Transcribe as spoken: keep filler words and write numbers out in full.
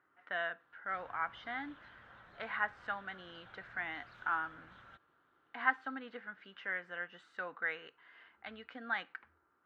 the Pro option, it has so many different um it has so many different features that are just so great, and you can like